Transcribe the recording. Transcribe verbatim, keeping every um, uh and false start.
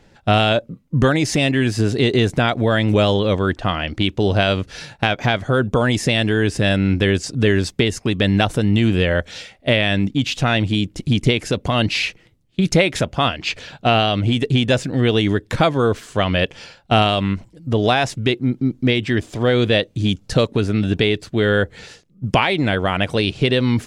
Uh, Bernie Sanders is is not wearing well over time. People have, have have heard Bernie Sanders, and there's there's basically been nothing new there. And each time he he takes a punch, he takes a punch. Um, he he doesn't really recover from it. Um, the last big major throw that he took was in the debates where Biden, ironically, hit him